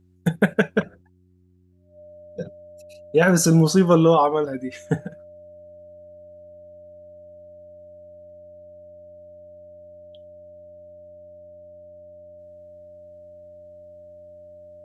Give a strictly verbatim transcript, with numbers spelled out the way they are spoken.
يحبس المصيبة اللي هو عملها دي.